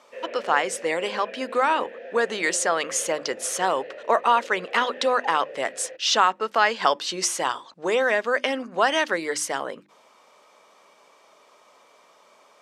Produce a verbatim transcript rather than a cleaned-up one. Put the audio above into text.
Shopify is there to help you grow. Whether you're selling scented soap or offering outdoor outfits, Shopify helps you sell wherever and whatever you're selling.